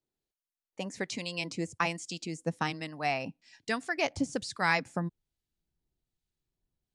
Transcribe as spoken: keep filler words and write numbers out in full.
Thanks for tuning in to I Institute's The Feynman Way. Don't forget to subscribe for more